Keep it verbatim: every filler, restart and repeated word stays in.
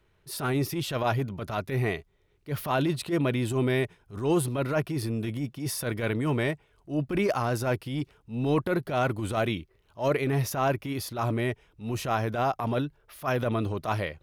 سائنسی شواہد بتاتے ہیں کہ فالج کے مریضوں میں روزمرہ کی زندگی کی سرگرمیوں میں اوپری اعضاء کی موٹر کارگزاری اور انحصار کی اصلاح میں مشاہدہ عمل فائدہ مند ہوتا ہے۔